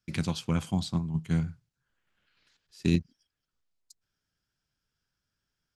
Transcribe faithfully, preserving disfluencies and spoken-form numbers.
c'est quatorze fois la France, hein, donc euh, c'est